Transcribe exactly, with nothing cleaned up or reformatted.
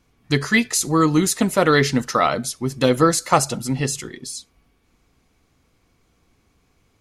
The Creeks were a loose confederation of tribes with diverse customs and histories.